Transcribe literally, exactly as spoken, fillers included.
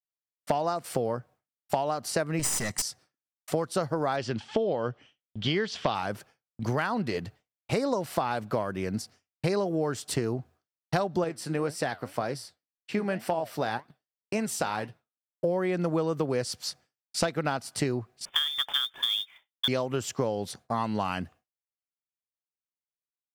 Fallout four, Fallout seventy-six, Forza Horizon four, Gears five, Grounded, Halo five Guardians, Halo Wars two, Hellblade Senua's Sacrifice, Human Fall Flat, Inside, Ori and the Will of the Wisps, Psychonauts two, The Elder Scrolls Online.